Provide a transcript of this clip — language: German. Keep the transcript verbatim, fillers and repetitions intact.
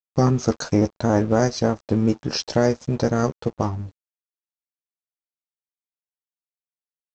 S-Bahn verkehrt teilweise auf dem Mittelstreifen der Autobahn.